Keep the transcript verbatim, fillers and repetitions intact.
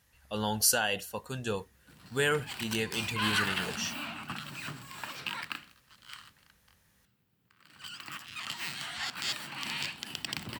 alongside Facundo, where he gave interviews in English.